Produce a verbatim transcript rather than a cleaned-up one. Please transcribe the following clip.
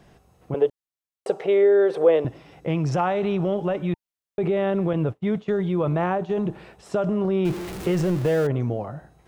when the appears, when anxiety won't let you again, when the future you imagined suddenly isn't there anymore.